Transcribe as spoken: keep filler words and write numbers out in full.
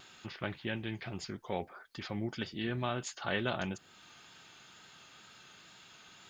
flankieren den Kanzelkorb, die vermutlich ehemals Teile eines